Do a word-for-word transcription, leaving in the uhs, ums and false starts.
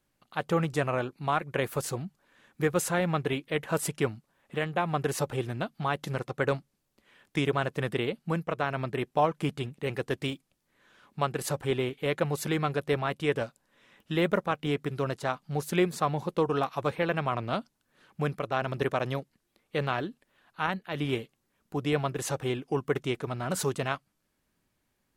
Attorney general mark ഡ്രൈഫസും വ്യവസായ മന്ത്രി Ed ഹസിക്കും രണ്ടാം മന്ത്രിസഭയിൽ നിന്ന് മാറ്റി നിർത്തപ്പെടും. തീരുമാനത്തിനെതിരെ മുൻ പ്രധാനമന്ത്രി പോൾ കീറ്റിംഗ് രംഗത്തെത്തി. മന്ത്രിസഭയിലെ ഏക മുസ്ലിം അംഗത്തെ മാറ്റിയത് ലേബർ പാർട്ടിയെ പിന്തുണച്ച മുസ്ലിം സമൂഹത്തോടുള്ള അവഹേളനമാണെന്ന് മുൻ പ്രധാനമന്ത്രി പറഞ്ഞു. എന്നാൽ ആൻ അലിയെ പുതിയ മന്ത്രിസഭയിൽ ഉൾപ്പെടുത്തിയേക്കുമെന്നാണ് സൂചന.